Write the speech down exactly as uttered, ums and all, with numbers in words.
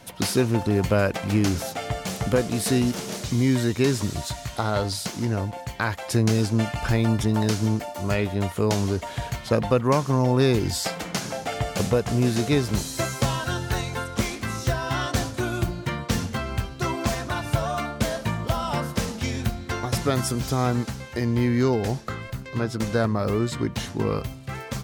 specifically about youth. But you see, music isn't, as, you know, acting isn't, painting isn't, making films. So, but rock and roll is, but music isn't. I spent some time in New York, made some demos which were